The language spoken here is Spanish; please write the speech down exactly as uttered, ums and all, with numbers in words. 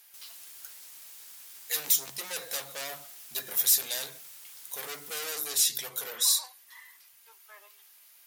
En su última etapa de profesional, corrió pruebas de ciclocross.